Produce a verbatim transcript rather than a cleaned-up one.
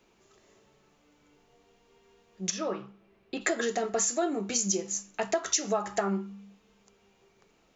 джой и как же там по своему пиздец а так чувак там